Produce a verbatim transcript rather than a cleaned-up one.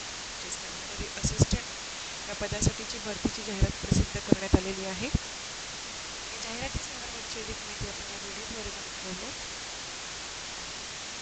जे sanitary assistant या पदासाठीची भरतीची जाहिरात प्रसिद्ध करण्यात आलेली आहे. या जाहिरातीसंदर्भातची अधिक माहिती आपण या व्हिडिओद्वारे बघणार आहोत.